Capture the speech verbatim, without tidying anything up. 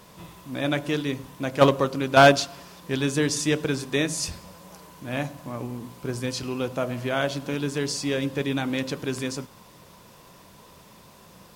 Né? Naquele, naquela oportunidade, ele exercia a presidência, né? O presidente Lula estava em viagem, então ele exercia interinamente a presidência